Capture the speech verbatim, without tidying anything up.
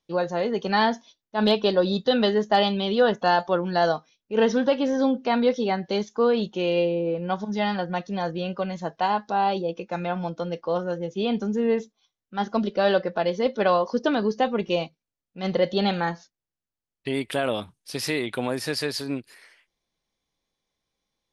igual, ¿sabes? De que nada más cambia que el hoyito en vez de estar en medio está por un lado. Y resulta que ese es un cambio gigantesco y que no funcionan las máquinas bien con esa tapa y hay que cambiar un montón de cosas y así. Entonces es más complicado de lo que parece, pero justo me gusta porque me entretiene más. Sí, claro. Sí, sí, y como dices, es un,